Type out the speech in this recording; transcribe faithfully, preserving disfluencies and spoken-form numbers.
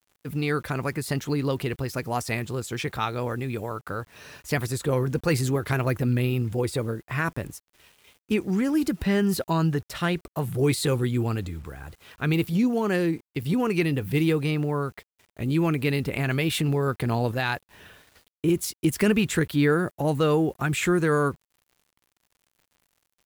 live near kind of like a centrally located place like Los Angeles or Chicago or New York or San Francisco, or the places where kind of like the main voiceover happens. It really depends on the type of voiceover you want to do, Brad. I mean, if you want to, if you want to get into video game work and you want to get into animation work and all of that, it's it's going to be trickier. Although I'm sure there are